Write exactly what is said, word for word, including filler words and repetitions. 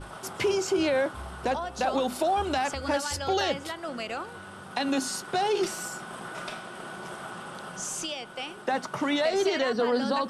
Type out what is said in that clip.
This piece here that, Ocho, that will form that has split. Es la número. And the space Siete, that's created as a result